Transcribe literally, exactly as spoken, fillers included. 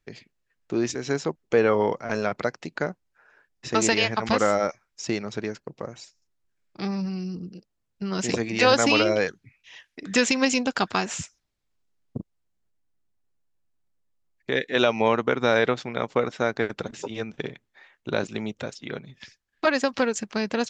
eh, tú dices eso, pero en la práctica ¿No sería seguirías capaz? enamorada. Sí, no serías capaz. Mm, no Y sé. seguirías Yo enamorada sí, de él. yo sí me siento capaz. Que el amor verdadero es una fuerza que trasciende las limitaciones. Por eso, pero se puede